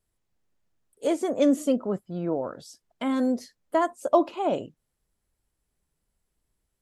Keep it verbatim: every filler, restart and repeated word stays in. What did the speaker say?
isn't in sync with yours. And that's okay.